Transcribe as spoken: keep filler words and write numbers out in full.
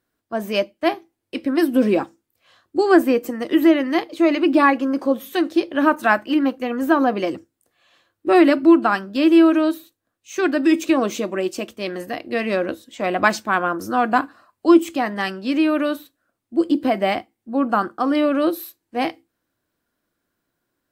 vaziyette ipimiz duruyor. Bu vaziyetinde üzerinde şöyle bir gerginlik oluşsun ki rahat rahat ilmeklerimizi alabilelim. Böyle buradan geliyoruz. Şurada bir üçgen oluşuyor burayı çektiğimizde. Görüyoruz. Şöyle baş parmağımızın orada. O üçgenden giriyoruz. Bu ipe de buradan alıyoruz ve